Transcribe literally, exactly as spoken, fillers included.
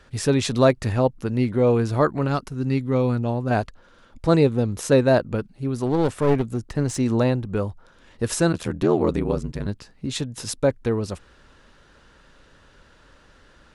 He said he should like to help the Negro. His heart went out to the Negro and all that. Plenty of them say that, but he was a little afraid of the Tennessee Land Bill. If Senator Dilworthy wasn't in it, he should suspect there was a